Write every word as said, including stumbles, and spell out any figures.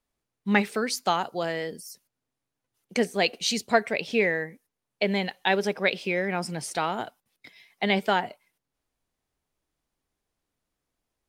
my first thought was, because like she's parked right here, and then I was like right here and I was gonna stop, and I thought,